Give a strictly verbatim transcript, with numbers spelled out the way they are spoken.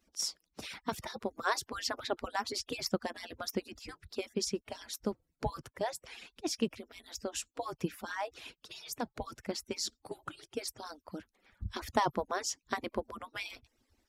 Αυτά από εμάς, μπορείς να μας απολαύσεις και στο κανάλι μας στο YouTube και φυσικά στο podcast και συγκεκριμένα στο Spotify και στα podcast της Google και στο Anchor. Αυτά από εμάς, ανυπομονούμε